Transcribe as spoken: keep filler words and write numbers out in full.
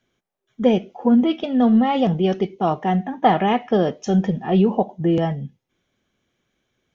เด็กควรได้กินนมแม่อย่างเดียวติดต่อกันตั้งแต่แรกเกิดจนถึงอายุหกเดือน